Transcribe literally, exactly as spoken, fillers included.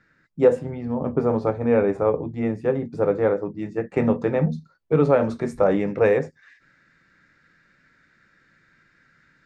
Y asimismo empezamos a generar esa audiencia y empezar a llegar a esa audiencia que no tenemos, pero sabemos que está ahí en redes.